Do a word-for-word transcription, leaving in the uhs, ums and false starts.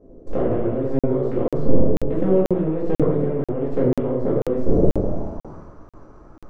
start minimizing those logs. If you want to minimize your, we can manually check the logs, otherwise